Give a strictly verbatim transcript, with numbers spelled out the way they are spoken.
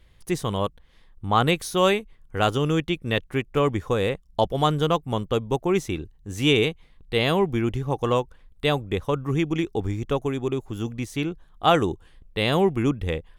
চনত মানেকশ্বই ৰাজনৈতিক নেতৃত্বৰ বিষয়ে অপমানজনক মন্তব্য কৰিছিল, যিয়ে তেওঁৰ বিৰোধীসকলক তেওঁক দেশদ্ৰোহী বুলি অভিহিত কৰিবলৈ সুযোগ দিছিল আৰু তেওঁৰ বিৰুদ্ধে